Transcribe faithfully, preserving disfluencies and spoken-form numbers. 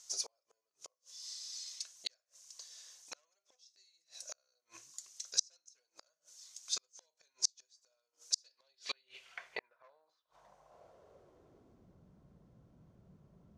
that's why at the moment, but yeah. Now I'm going to push the um, the sensor in there, so the four pins just uh, sit nicely in the holes.